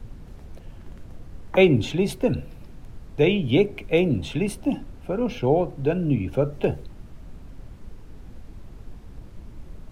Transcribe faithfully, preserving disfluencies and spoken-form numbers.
Ensligste. De gikk ensligste for å se den nyfødte.